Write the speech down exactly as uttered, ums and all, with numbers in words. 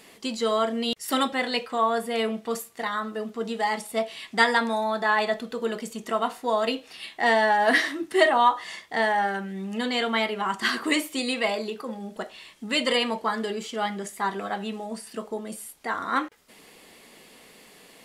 tutti i giorni, sono per le cose un po' strambe, un po' diverse dalla moda e da tutto quello che si trova fuori, eh, però eh, non ero mai arrivata a questi livelli. Comunque vedremo quando riuscirò a indossarlo. Ora vi mostro come sta.